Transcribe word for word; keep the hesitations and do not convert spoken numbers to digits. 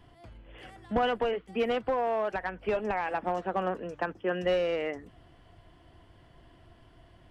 Bueno, pues viene por la canción, la, la famosa con, canción de...